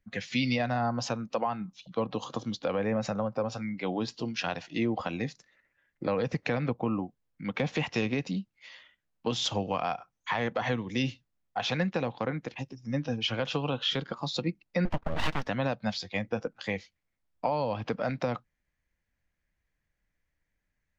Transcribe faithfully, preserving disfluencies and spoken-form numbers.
مكفيني انا مثلا. طبعا في برضه خطط مستقبليه، مثلا لو انت مثلا اتجوزت ومش عارف ايه وخلفت، لو لقيت الكلام ده كله مكفي احتياجاتي، بص هو هيبقى حلو ليه. عشان انت لو قارنت في حته ان انت شغال شغلك في شركه خاصه بيك، انت كل حاجه هتعملها بنفسك، يعني انت هتبقى خايف. اه هتبقى انت